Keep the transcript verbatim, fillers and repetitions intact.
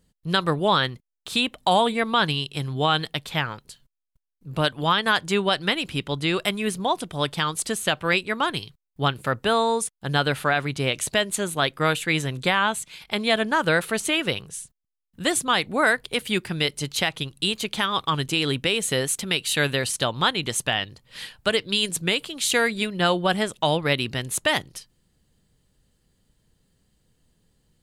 Number one, keep all your money in one account. But why not do what many people do and use multiple accounts to separate your money? One for bills, another for everyday expenses like groceries and gas, and yet another for savings. This might work if you commit to checking each account on a daily basis to make sure there's still money to spend, but it means making sure you know what has already been spent.